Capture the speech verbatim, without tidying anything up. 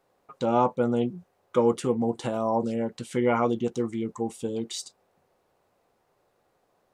up and they go to a motel and they have to figure out how they get their vehicle fixed.